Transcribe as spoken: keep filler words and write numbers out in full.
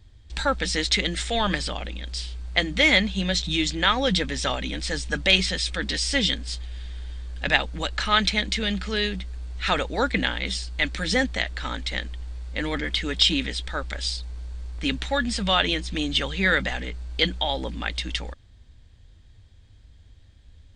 purpose is to inform his audience, and then he must use knowledge of his audience as the basis for decisions about what content to include, how to organize and present that content in order to achieve his purpose. The importance of audience means you'll hear about it in all of my tutorials.